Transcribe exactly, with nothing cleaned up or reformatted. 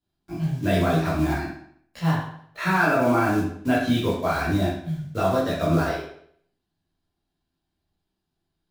ในวันทำงานถ้าเราประมาณนาทีกว่าๆเนี่ยเราก็จะกำไร